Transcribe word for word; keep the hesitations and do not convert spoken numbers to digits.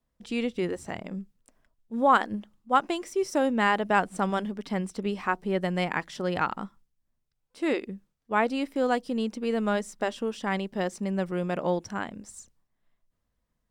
you to do the same. one. What makes you so mad about someone who pretends to be happier than they actually are? two. Why do you feel like you need to be the most special, shiny person in the room at all times?